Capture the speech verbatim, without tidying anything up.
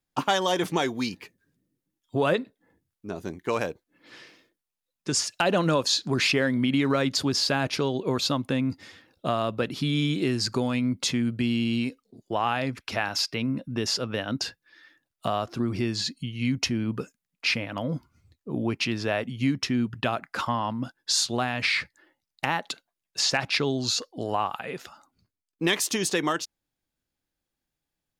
highlight of my week. What? Nothing. Go ahead. This, I don't know if we're sharing media rights with Satchel or something, uh, but he is going to be live casting this event uh, through his YouTube channel, which is at youtube.com slash at Satchel's Live. Next Tuesday, March